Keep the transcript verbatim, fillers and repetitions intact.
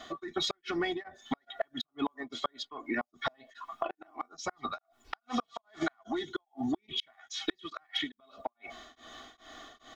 for social media. Like every time you log into Facebook, you have to pay. I don't like the sound of that. At number five now, we've got WeChat. This was actually developed by